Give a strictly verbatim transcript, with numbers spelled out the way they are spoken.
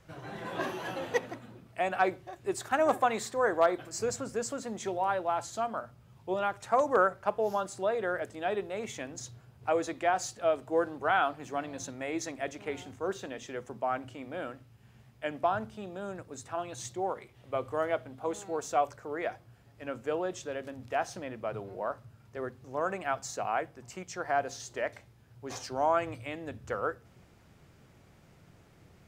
And I, it's kind of a funny story, right? So this was, this was in July last summer. Well, in October, a couple of months later, at the United Nations, I was a guest of Gordon Brown, who's running this amazing Education First initiative for Ban Ki-moon. And Ban Ki-moon was telling a story about growing up in post-war South Korea in a village that had been decimated by the war. They were learning outside. The teacher had a stick, was drawing in the dirt.